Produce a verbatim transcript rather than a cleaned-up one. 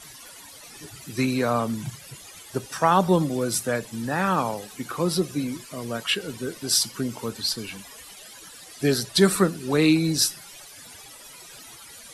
the um, the problem was that now, because of the election, the, the Supreme Court decision, there's different ways